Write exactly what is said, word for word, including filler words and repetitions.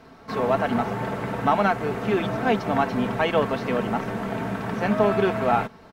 を渡ります。まもなく旧五日市の町に入ろうとしております。先頭グループは